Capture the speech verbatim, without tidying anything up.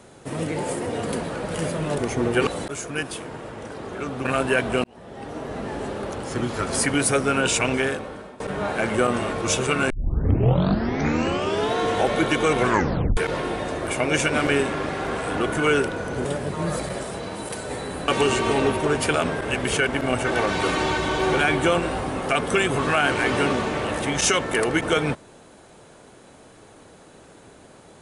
শুনেছি যে একজন সিভিল সার্জনের সঙ্গে একজন প্রশাসনের অপ্রীতিকর ঘটনা সঙ্গে সঙ্গে আমি লক্ষ্মীপুরের প্রশাসনকে অনুরোধ করেছিলাম এই বিষয়টি মীমাংসা করার জন্য। মানে একজন তাৎক্ষণিক ঘটনায় একজন চিকিৎসককে অভিজ্ঞ